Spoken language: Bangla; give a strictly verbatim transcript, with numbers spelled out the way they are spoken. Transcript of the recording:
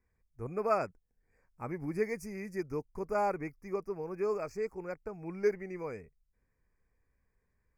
ধন্যবাদ। আমি বুঝে গেছি যে দক্ষতা আর ব্যক্তিগত মনোযোগ আসে কোনো একটা মূল্যের বিনিময়ে।